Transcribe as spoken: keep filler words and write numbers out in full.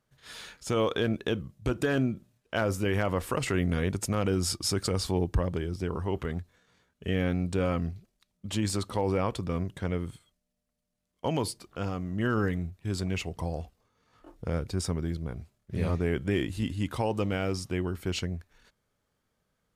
So, and it, but then as they have a frustrating night, it's not as successful probably as they were hoping. And um, Jesus calls out to them, kind of almost um, mirroring his initial call uh, to some of these men. You yeah. know, they, they, he, he called them as they were fishing.